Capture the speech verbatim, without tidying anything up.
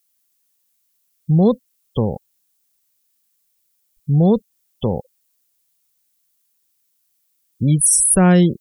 もっと、もっと、一切、